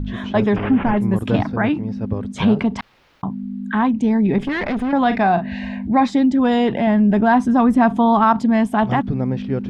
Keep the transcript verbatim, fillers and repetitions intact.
Like there's two sides of this camp, right? Take a towel. I dare you. If you're if you're like a rush into it and the glasses always half full optimist, I, that's